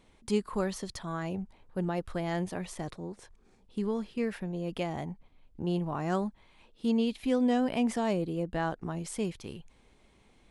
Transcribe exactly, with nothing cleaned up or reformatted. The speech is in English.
Due course of time, when my plans are settled, he will hear from me again. Meanwhile, he need feel no anxiety about my safety.